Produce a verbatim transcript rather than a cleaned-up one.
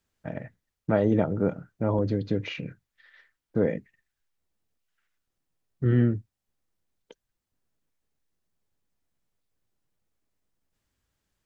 哎，买一两个，然后就就吃。对，嗯，